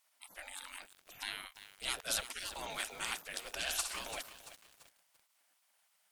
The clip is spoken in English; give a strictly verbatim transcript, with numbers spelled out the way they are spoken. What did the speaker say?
Yeah, there's a problem with Mac, but there's a problem with